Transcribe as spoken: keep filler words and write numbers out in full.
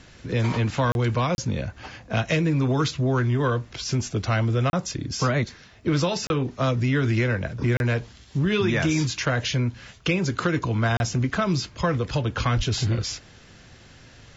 in, in faraway Bosnia, uh, ending the worst war in Europe since the time of the Nazis. Right. It was also uh, the year of the Internet. The Internet really yes. gains traction, gains a critical mass, and becomes part of the public consciousness. Mm-hmm.